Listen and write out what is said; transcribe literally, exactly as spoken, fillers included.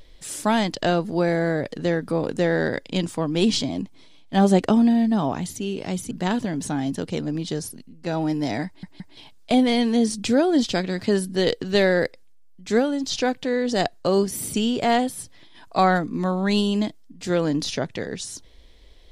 front of where they're go they're in formation. And I was like, oh, no, no, no. I see I see bathroom signs. Okay, let me just go in there. And then this drill instructor, because the their drill instructors at O C S are Marine drill instructors.